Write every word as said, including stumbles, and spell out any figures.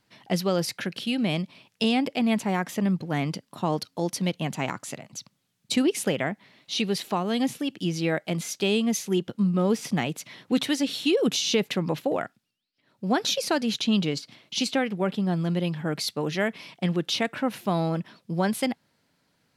as well as curcumin and an antioxidant blend called Ultimate Antioxidant. Two weeks later, she was falling asleep easier and staying asleep most nights, which was a huge shift from before. Once she saw these changes, she started working on limiting her exposure and would check her phone once an